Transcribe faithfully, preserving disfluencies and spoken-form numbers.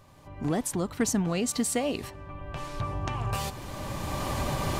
Let's look for some ways to save.